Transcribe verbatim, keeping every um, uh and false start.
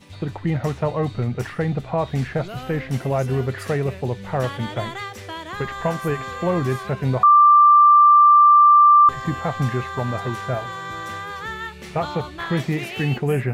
After the Queen Hotel opened, a train departing Chester Station collided with a trailer full of paraffin tanks, which promptly exploded, setting the two passengers from the hotel. That's a pretty extreme collision.